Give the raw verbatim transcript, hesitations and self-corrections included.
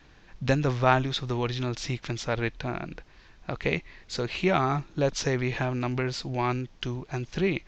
then the values of the original sequence are returned. Okay, so here let's say we have numbers one, two and three.